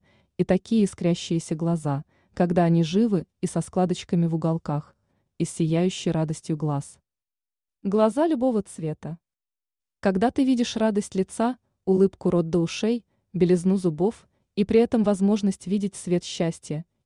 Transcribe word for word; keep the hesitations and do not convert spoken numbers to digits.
И такие искрящиеся глаза, когда они живы и со складочками в уголках, и с сияющей радостью глаз. Глаза любого цвета. Когда ты видишь радость лица, улыбку рот до ушей, белизну зубов и при этом возможность видеть свет счастья